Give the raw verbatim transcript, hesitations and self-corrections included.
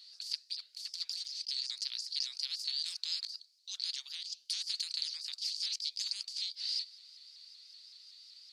C'est pas le bridge qui les intéresse. Ce qui les intéresse, c'est l'impact, au-delà du bridge, de cette intelligence artificielle qui garantit